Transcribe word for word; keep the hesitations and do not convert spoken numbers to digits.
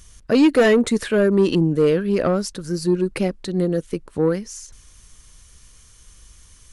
"Are you going to throw me in there?" he asked of the Zulu captain in a thick voice.